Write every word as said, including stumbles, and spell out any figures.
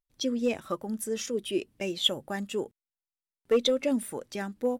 就业和工资数据备受关注。维州政府将拨